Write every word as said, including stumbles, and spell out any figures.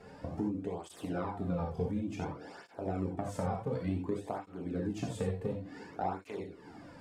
appunto stilato dalla provincia l'anno passato, e in quest'anno duemiladiciassette ha anche